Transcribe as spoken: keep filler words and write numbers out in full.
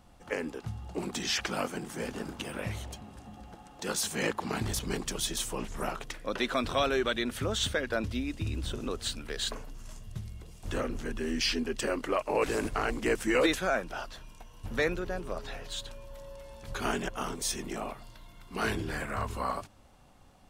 endet. Und die Sklaven werden gerecht. Das Werk meines Mentors ist vollbracht. Und die Kontrolle über den Fluss fällt an die, die ihn zu nutzen wissen. Dann werde ich in den Templerorden eingeführt. Wie vereinbart. Wenn du dein Wort hältst. Keine Angst, Senior. Mein Lehrer war